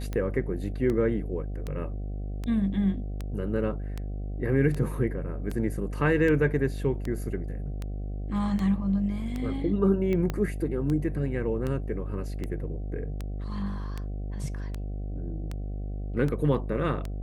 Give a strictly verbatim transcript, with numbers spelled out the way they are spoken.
しては結構時給がいい方やったから、うんうん、なんなら辞める人が多いから別にその耐えれるだけで昇給するみたいな。ああ、なるほどね。まあ、ほんまに向く人には向いてたんやろうなっていうのを話聞いてて思って、ああ確かに、うん、なんか困ったら